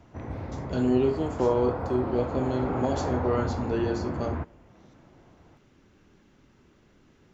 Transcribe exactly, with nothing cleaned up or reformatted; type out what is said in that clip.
and we're looking forward to welcoming more Singaporeans in the years to come